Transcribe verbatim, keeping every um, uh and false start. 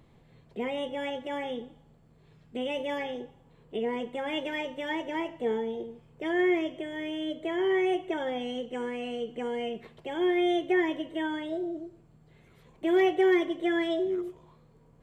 Trời trời trời. Trời trời. Trời trời trời trời trời trời. Trời trời trời trời trời trời. Trời trời trời trời. Trời trời trời trời.